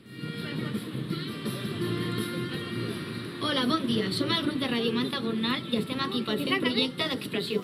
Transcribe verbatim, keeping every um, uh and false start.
Hola, bon dia. Som el grup de Ràdio Manta Gornal i estem aquí pel fent projecte d'expressió.